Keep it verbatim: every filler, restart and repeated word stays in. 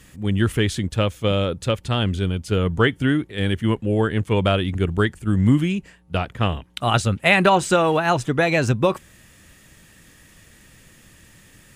when you're facing tough uh, tough times. And it's a Breakthrough. And if you want more info about it, you can go to breakthrough movie dot com. Awesome. And also, Alistair Begg has a book.